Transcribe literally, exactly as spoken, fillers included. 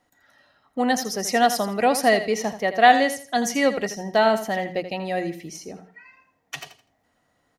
Una sucesión asombrosa de piezas teatrales han sido presentadas en el pequeño edificio.